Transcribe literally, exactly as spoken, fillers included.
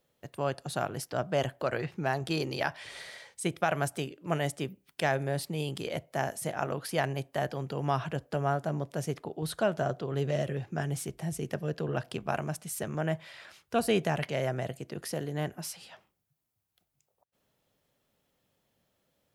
että voit osallistua verkkoryhmäänkin ja sitten varmasti monesti käy myös niinkin, että se aluksi jännittää ja tuntuu mahdottomalta, mutta sitten kun uskaltautuu live-ryhmään, niin sittenhän siitä voi tullakin varmasti semmoinen tosi tärkeä ja merkityksellinen asia.